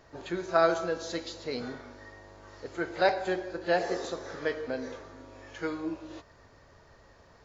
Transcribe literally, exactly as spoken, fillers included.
In two thousand sixteen, it reflected the decades of commitment to